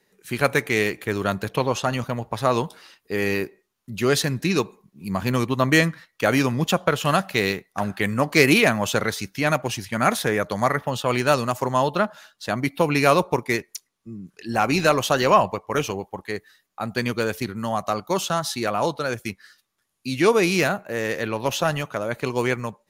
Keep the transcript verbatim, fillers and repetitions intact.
Fíjate que, que durante estos dos años que hemos pasado, eh, yo he sentido, imagino que tú también, que ha habido muchas personas que, aunque no querían o se resistían a posicionarse y a tomar responsabilidad de una forma u otra, se han visto obligados porque la vida los ha llevado. Pues por eso, pues porque han tenido que decir no a tal cosa, sí a la otra. Es decir, y yo veía eh, en los dos años, cada vez que el gobierno